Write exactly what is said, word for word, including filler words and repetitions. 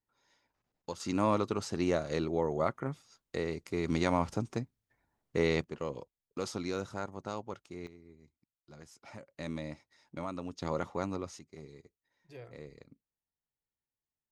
O si no, el otro sería el World of Warcraft, eh, que me llama bastante, eh, pero lo he solido dejar botado porque la vez, eh, me, me mando muchas horas jugándolo, así que Ya. eh,